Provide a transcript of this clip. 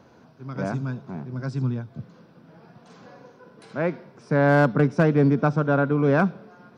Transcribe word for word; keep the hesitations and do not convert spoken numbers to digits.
Terima kasih, ya. Terima kasih Mulia. Baik, saya periksa identitas saudara dulu ya.